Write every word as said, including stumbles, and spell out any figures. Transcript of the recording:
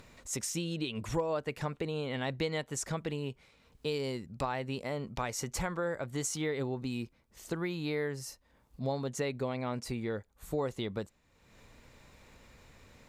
succeed and grow at the company. And I've been at this company it, by the end, by September of this year, it will be three years, one would say, going on to your fourth year. But